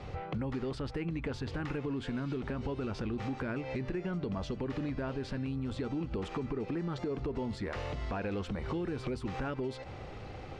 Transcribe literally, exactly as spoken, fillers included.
Novedosas técnicas están revolucionando el campo de la salud bucal, entregando más oportunidades a niños y adultos con problemas de ortodoncia. Para los mejores resultados,